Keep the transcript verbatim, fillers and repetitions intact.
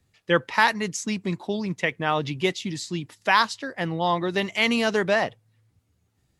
Their patented sleep and cooling technology gets you to sleep faster and longer than any other bed.